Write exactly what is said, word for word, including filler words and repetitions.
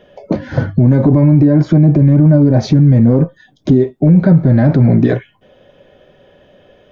Una Copa Mundial suele tener una duración menor que un campeonato mundial.